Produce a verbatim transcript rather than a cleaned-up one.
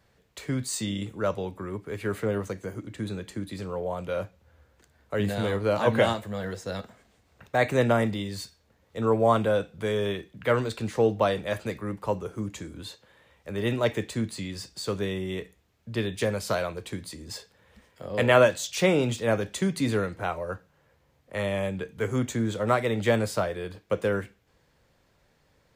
Tutsi rebel group. If you're familiar with like the Hutus and the Tutsis in Rwanda, are you no, familiar with that? I'm okay. not familiar with that. Back in the nineties, in Rwanda, the government was controlled by an ethnic group called the Hutus, and they didn't like the Tutsis, so they did a genocide on the Tutsis. Oh. And now that's changed, and now the Tutsis are in power, and the Hutus are not getting genocided, but they're